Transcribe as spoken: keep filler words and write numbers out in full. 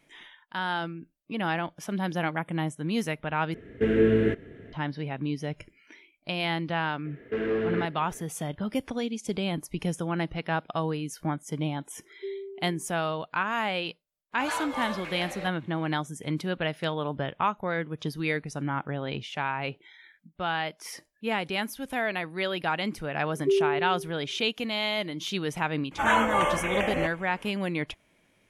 Um, you know, I don't, sometimes I don't recognize the music, but obviously times we have music. And um, one of my bosses said, go get the ladies to dance because the one I pick up always wants to dance. And so I I sometimes will dance with them if no one else is into it, but I feel a little bit awkward, which is weird because I'm not really shy. But yeah, I danced with her and I really got into it. I wasn't shy at all. I was really shaking it and she was having me turn her, which is a little bit nerve-wracking when you're t-